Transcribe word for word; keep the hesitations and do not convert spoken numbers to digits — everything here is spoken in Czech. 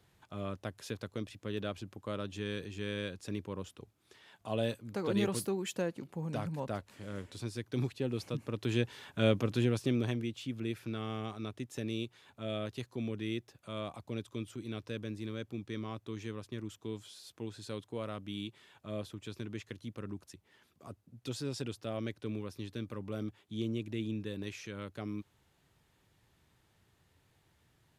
tak se v takovém případě dá předpokládat, že, že ceny porostou. Ale tak oni rostou pod... už teď u pohonných hmot. Tak, tak, to jsem se k tomu chtěl dostat, protože, protože vlastně mnohem větší vliv na, na ty ceny těch komodit a konec konců i na té benzínové pumpě má to, že vlastně Rusko spolu se Saudskou Arábií v současné době škrtí produkci. A to se zase dostáváme k tomu vlastně, že ten problém je někde jinde, než kam